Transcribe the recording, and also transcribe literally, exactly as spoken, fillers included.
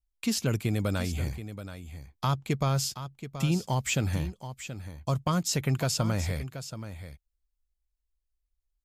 किस लड़के ने बनाई है? लड़के ने बनाई है। आपके पास आपके पास तीन ऑप्शन हैं, ऑप्शन है और पांच सेकंड का समय है का समय है